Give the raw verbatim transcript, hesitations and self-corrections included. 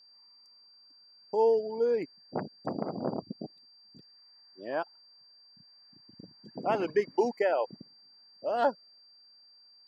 Holy! Yeah. That's a big boo cow. Huh?